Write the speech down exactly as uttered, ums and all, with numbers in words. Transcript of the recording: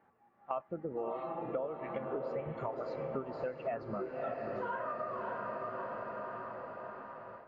After the war, Doll returned to Saint Thomas to research asthma.